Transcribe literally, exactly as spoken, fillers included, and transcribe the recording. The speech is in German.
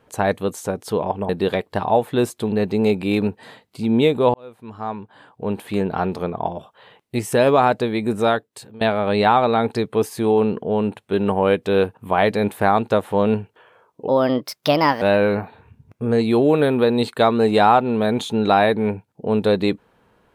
Zeit wird es dazu auch noch eine direkte Auflistung der Dinge geben, die mir geholfen haben und vielen anderen auch. Ich selber hatte, wie gesagt, mehrere Jahre lang Depressionen und bin heute weit entfernt davon. Und generell Millionen, wenn nicht gar Milliarden Menschen leiden unter Depressionen.